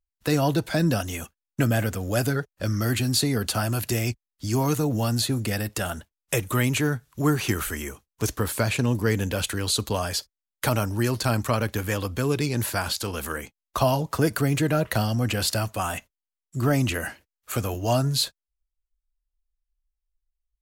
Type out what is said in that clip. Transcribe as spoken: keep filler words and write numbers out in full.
They all depend on you. No matter the weather, emergency, or time of day, you're the ones who get it done. At Grainger, we're here for you with professional-grade industrial supplies. Count on real-time product availability and fast delivery. Call, click Grainger dot com, or just stop by. Grainger, for the ones